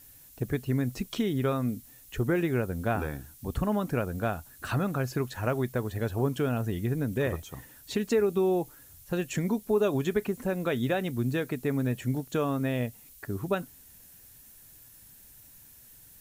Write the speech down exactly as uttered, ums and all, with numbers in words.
대표팀은 특히 이런 조별리그라든가 네. 뭐 토너먼트라든가 가면 갈수록 잘하고 있다고 제가 저번 주에 나와서 얘기했는데 그렇죠. 실제로도 사실 중국보다 우즈베키스탄과 이란이 문제였기 때문에 중국전의 그 후반